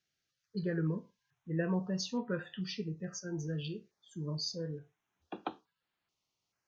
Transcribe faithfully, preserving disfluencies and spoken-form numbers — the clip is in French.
Également, les lamentations peuvent toucher les personnes âgées, souvent seules.